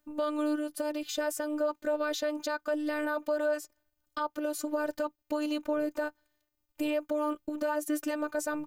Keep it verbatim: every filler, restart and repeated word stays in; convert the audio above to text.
बंगळुरूचो रिक्षा संघ प्रवाशांच्या कल्याणा परस आपलो सुवार्थ पयलीं पळयता तें पळोवन उदास दिसलें म्हाका सामकें.